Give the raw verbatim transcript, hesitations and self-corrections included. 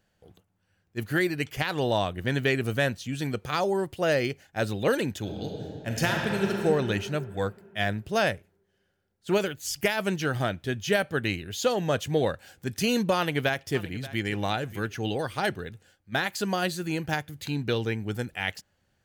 They've created a catalog of innovative events using the power of play as a learning tool and tapping into the correlation of work and play. So whether it's scavenger hunt to Jeopardy or so much more, the team bonding of activities, be they live, virtual, or hybrid, maximizes the impact of team building with an access.